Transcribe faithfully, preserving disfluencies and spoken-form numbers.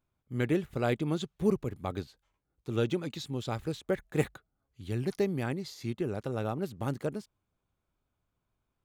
مےٚ ڈٔلۍ فلایٹہ منٛز پوٗرٕ پٲٹھۍ مغز تہٕ لٲجم أکس مسٲفرس پیٹھ کرٛیکھ ییٚلہ نہٕ تٔمۍ میانہ سیٹہِ لتہٕ لگاونس بنٛد کرنس